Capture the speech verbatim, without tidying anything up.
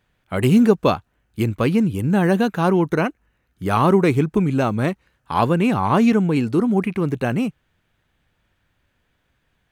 அடேங்கப்பா! என் பையன் என்ன அழகா கார் ஓட்டுறான்! யாரோட ஹெல்ப்பும் இல்லாம அவனே ஆயிரம் மைல் தூரம் ஓட்டிட்டு வந்துட்டானே!